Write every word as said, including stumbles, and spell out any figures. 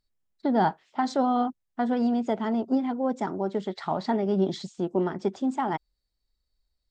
是的，他说他说因为在他那因为他跟我讲过就是潮汕的一个饮食习惯嘛，就听下来